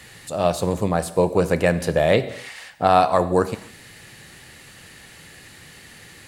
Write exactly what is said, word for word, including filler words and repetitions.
Uh, some of whom I spoke with again today uh, are working